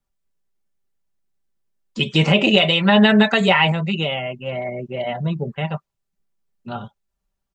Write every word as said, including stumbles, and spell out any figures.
chị chị thấy cái gà đen nó nó nó có dai hơn cái gà gà gà mấy vùng khác không? Ờ.